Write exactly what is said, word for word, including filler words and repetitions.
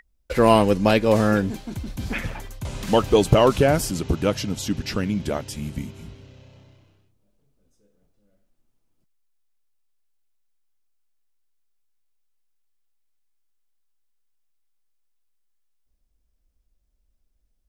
Strong with Mike O'Hearn. Mark Bell's Powercast is a production of super training dot t v.